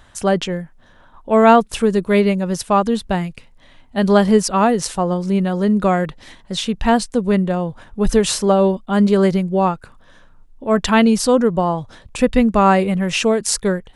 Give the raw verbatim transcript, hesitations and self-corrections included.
his ledger, or out through the grating of his father's bank, and let his eyes follow Lena Lingard as she passed the window with her slow, undulating walk, or Tiny Soderball tripping by in her short skirt,